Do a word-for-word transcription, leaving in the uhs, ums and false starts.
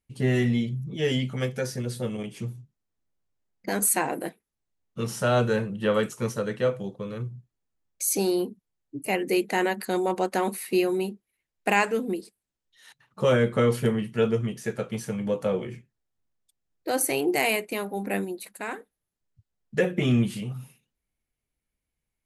Kelly, e aí, como é que tá sendo a sua noite? Cansada. Cansada? Já vai descansar daqui a pouco, né? Sim, quero deitar na cama, botar um filme pra dormir. Qual é, qual é o filme de pra dormir que você tá pensando em botar hoje? Tô sem ideia, tem algum pra me indicar? Depende.